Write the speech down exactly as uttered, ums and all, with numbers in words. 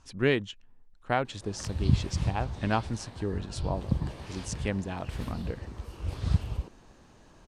This bridge crouches this sagacious cat and often secures a swallow as it skims out from under.